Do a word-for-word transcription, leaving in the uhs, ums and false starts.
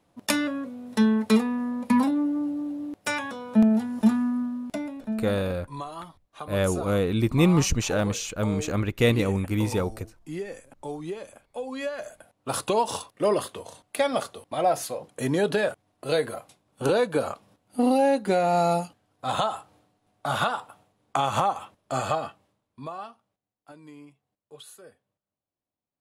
ك آه الاتنين مش مش مش مش امريكاني او انجليزي او كده. او يا او يا לחתוך? לא לחתוך. כן לחתוך. מה לעשות? איני יודע. רגע. רגע. רגע. אהה. אהה. אהה. אהה. מה אני עושה?